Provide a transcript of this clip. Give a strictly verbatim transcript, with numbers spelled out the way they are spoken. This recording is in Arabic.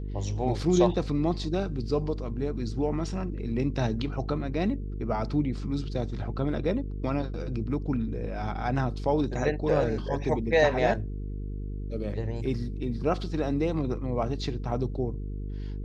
مظبوط المفروض انت صح. في الماتش ده بتظبط قبلها باسبوع مثلا اللي انت هتجيب حكام اجانب، ابعتوا لي الفلوس بتاعت الحكام الاجانب وانا اجيب لكم ال- انا هتفاوض اتحاد اللي انت الكوره ال- هيخاطب الحكام الاتحادات. يعني. تمام. جميل. ال- ال- رابطه الانديه ما ما بعتتش لاتحاد الكوره.